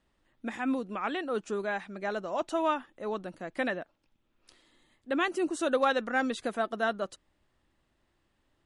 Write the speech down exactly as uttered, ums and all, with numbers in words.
maxamuud macalin oo jooga magaalada Ottawa ee waddanka Canada. dhammaantiin ku soo dhawaada barnaamijka faaqidaada